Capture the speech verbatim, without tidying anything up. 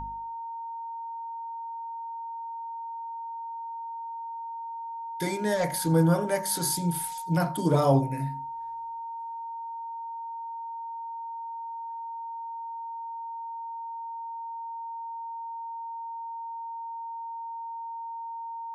Tem nexo, mas não é um nexo assim f- natural, né?